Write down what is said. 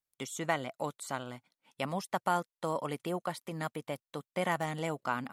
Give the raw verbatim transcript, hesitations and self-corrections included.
syvälle otsalle ja musta palttoo oli tiukasti napitettu terävään leukaan